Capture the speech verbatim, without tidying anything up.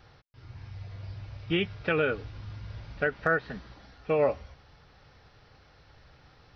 Yiqtaloo, third person, plural.